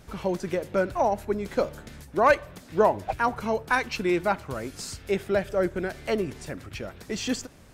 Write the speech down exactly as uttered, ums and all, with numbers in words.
alcohol to get burnt off when you cook. Right? Wrong. Alcohol actually evaporates if left open at any temperature. It's just